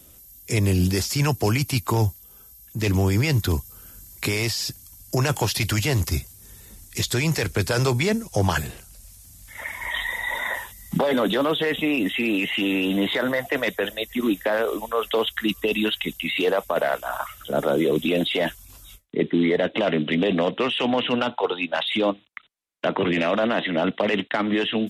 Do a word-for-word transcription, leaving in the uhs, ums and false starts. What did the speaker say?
en el destino político del movimiento, que es una constituyente. ¿Estoy interpretando bien o mal? Bueno, yo no sé si, si, si inicialmente me permite ubicar unos dos criterios que quisiera para la, la radioaudiencia que tuviera claro. En primer, nosotros somos una coordinación. La Coordinadora Nacional para el Cambio es un